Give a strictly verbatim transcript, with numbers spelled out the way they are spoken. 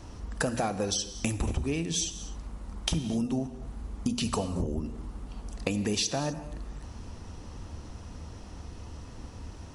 cantadas em português, Kimbundu e Kikongo. Ainda está